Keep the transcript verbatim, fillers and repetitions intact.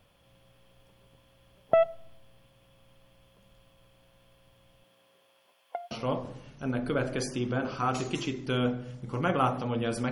Ennek következtében, hát egy kicsit, mikor megláttam, hogy ez meg